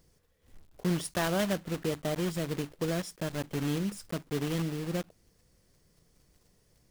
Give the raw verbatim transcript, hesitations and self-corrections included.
Constava de propietaris agrícoles terratinents que podien viure